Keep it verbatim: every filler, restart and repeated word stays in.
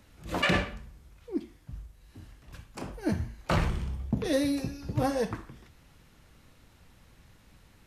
Hey, what?